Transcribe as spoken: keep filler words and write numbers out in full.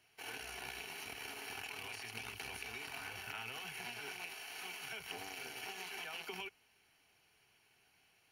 Asi sme tam trofili. Áno. Alkohol.